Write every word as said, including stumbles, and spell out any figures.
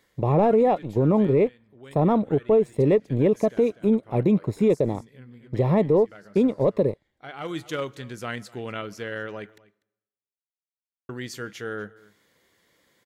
ᱵᱷᱟᱲᱟ ᱨᱮᱭᱟᱜ ᱜᱚᱱᱚᱝ ᱨᱮ ᱥᱟᱱᱟᱢ ᱩᱯᱟᱹᱭ ᱥᱮᱞᱮᱫ ᱧᱮᱞ ᱠᱟᱛᱮ ᱤᱧ ᱟᱹᱰᱤᱧ ᱠᱩᱥᱤ ᱟᱠᱟᱱᱟ, ᱡᱟᱦᱟᱸᱭ ᱫᱚ ᱤᱧ ᱚᱛ ᱨᱮ I always joked in design school when I was there, like a researcher